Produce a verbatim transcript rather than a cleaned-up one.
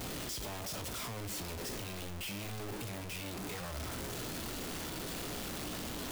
spots of conflict in a geoenergy era.